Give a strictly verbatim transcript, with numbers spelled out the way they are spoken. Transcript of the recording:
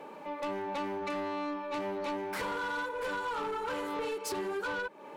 Come go with me to the